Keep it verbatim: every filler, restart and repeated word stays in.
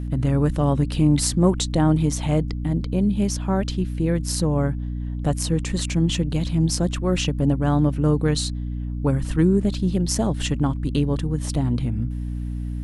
And therewithal the king smote down his head, and in his heart he feared sore that Sir Tristram should get him such worship in the realm of Logres, wherethrough that he himself should not be able to withstand him.